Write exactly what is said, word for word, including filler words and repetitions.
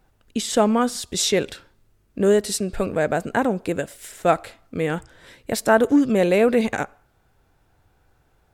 I sommer specielt nåede jeg til sådan et punkt, hvor jeg bare sådan, I don't give a fuck mere. Jeg startede ud med at lave det her